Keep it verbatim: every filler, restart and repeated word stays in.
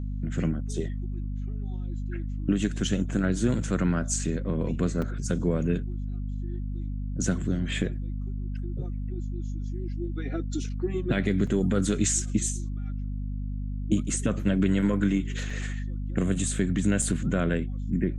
informacje. Ludzie, którzy internalizują informacje o obozach zagłady, zachowują się tak, jakby to było bardzo ist, ist, istotne, jakby nie mogli prowadzić swoich biznesów dalej, gdy